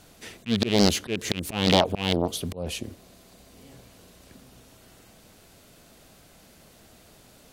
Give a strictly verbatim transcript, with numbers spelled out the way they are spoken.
you get in the Scripture and find out why He wants to bless you.